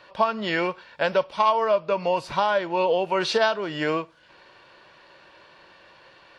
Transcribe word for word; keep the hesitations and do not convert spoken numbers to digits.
upon you, and the power of the Most High will overshadow you.